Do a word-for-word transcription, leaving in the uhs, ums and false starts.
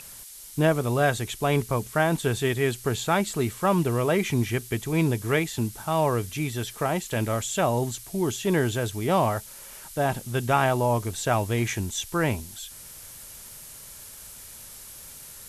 Nevertheless, explained Pope Francis, it is precisely from the relationship between the grace and power of Jesus Christ and ourselves, poor sinners as we are, that the dialogue of salvation springs.